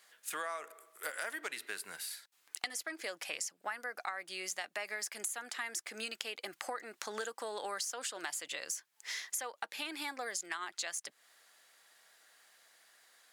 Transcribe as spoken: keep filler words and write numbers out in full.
throughout everybody's business. In the Springfield case, Weinberg argues that beggars can sometimes communicate important political or social messages. So a panhandler is not just a